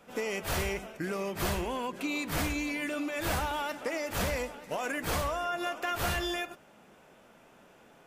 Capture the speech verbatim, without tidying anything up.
थे लोगों की भीड़ में लाते थे और ढोल तबल